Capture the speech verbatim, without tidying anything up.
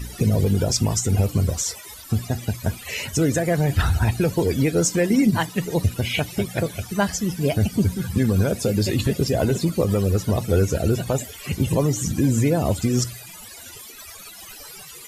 Genau, wenn du das machst, dann hört man das. So, ich sage einfach mal Hallo, Iris Berlin. Hallo. Du machst nicht mehr. Nee, man hört es. Ich finde das ja alles super, wenn man das macht, weil das ja alles passt. Ich freue mich sehr auf dieses